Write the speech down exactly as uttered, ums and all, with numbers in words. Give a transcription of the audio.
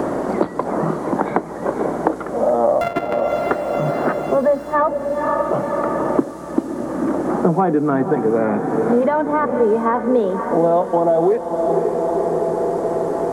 Will this help? And why didn't I think of that? You don't have to. You have me. Well, when I wish...